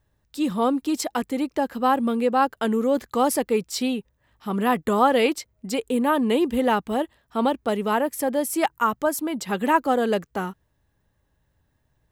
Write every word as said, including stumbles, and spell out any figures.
की हम किछु अतिरिक्त अखबार मंगेबाक अनुरोध कऽ सकैत छी? हमरा डर अछि जे एना नहि भेला पर हमर परिवारक सदस्य आपसमे झगड़ा करऽ लगताह।